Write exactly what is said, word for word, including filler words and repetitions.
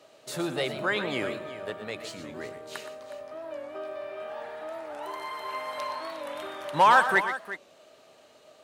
It's who they bring you that makes you rich. Mark...